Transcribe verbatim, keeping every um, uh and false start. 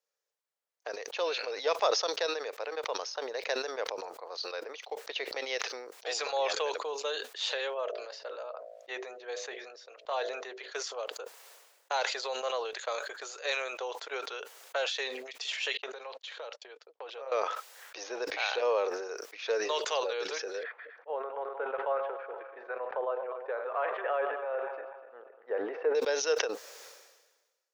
Hani çalışma yaparsam kendim yaparım, yapamazsam yine kendim yapamam kafasındaydım. Hiç kopya çekme niyetim Bizim ortaokulda yani şey vardı mesela, yedinci ve sekizinci sınıfta Aylin diye bir kız vardı. Herkes ondan alıyordu kanka, kız en önde oturuyordu. Her şeyi müthiş bir şekilde not çıkartıyordu hocadan. Ah, bizde de Büşra ha. vardı. Büşra değil. Not alıyorduk. Lisede. Onun notlarıyla falan çalışıyorduk. Bizde not alan yoktu yani. Aylin, Aylin harici. Ya lisede ben zaten